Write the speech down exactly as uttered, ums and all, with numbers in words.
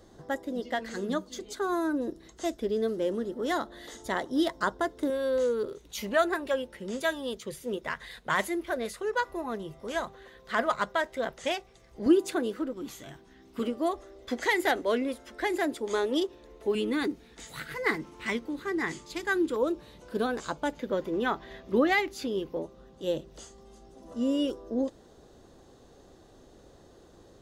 아파트니까 강력 추천해 드리는 매물이고요. 자, 이 아파트 주변 환경이 굉장히 좋습니다. 맞은편에 솔밭공원이 있고요. 바로 아파트 앞에 우이천이 흐르고 있어요. 그리고 북한산, 멀리 북한산 조망이 보이는 환한, 밝고 환한, 채광 좋은 그런 아파트거든요. 로얄층이고, 예, 이 우